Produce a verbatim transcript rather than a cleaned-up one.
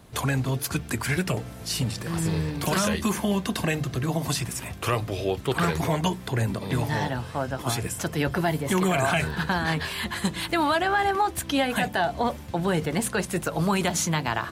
トレンドを作ってくれると信じてます。トランプ法とトレンドと両方欲しいですね。トランプ法とトレンド、トランプ法とトレンド両方欲しいです。ちょっと欲張りですけど、欲張り、はいはい、でも我々も付き合い方を覚えてね、少しずつ思い出しながら